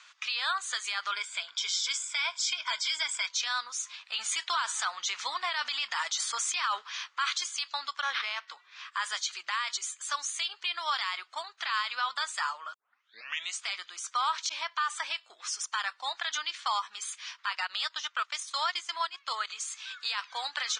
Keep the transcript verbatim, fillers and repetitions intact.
Crianças e adolescentes de sete a dezessete anos em situação de vulnerabilidade social participam do projeto. As atividades são sempre no horário contrário ao das aulas. O Ministério do Esporte repassa recursos para a compra de uniformes, pagamento de professores e monitores e a compra de